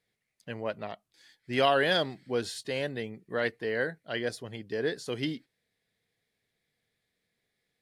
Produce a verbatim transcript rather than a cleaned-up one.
and whatnot. The R M was standing right there, I guess, when he did it. So he,